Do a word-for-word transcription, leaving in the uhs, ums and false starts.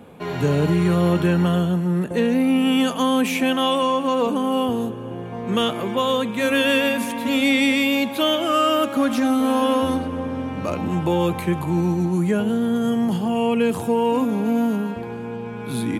در یاد من ای آشنا مأوا گرفتی تا کجا؟ من با که گویم حال خود زیر